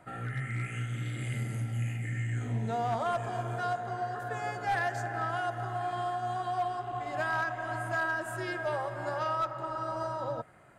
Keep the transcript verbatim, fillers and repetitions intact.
Napom, napom fényes napom, virágozzál szívom.